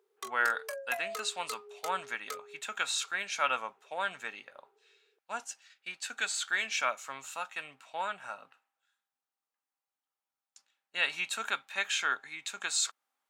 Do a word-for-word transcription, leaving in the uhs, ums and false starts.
where I think this one's a porn video. He took a screenshot of a porn video. What? He took a screenshot from fucking Pornhub. Yeah, he took a picture, he took a